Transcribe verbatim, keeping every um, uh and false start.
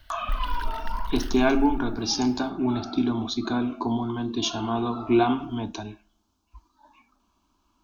Este álbum representa un estilo musical comúnmente llamado glam metal.